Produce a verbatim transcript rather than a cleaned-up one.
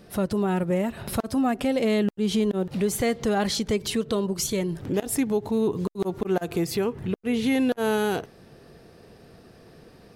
Fatouma Harbert. Fatouma, quelle est l'origine de cette architecture tombouctienne? Merci beaucoup Gogo pour la question. L'origine euh,